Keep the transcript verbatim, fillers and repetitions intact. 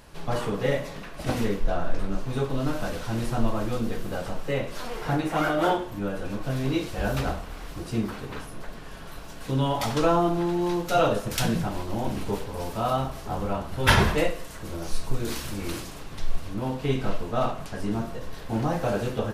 場所で築いたいろんな部族の中で神様が読んでくださって、神様の御業のために選んだ人物です。そのアブラハムからですね、神様の御心がアブラハムを通して救いの計画が始まって、もう前からずっと